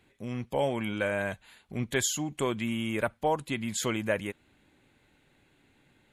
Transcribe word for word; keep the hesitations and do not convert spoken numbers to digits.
un po' il, un tessuto di rapporti e di solidarietà.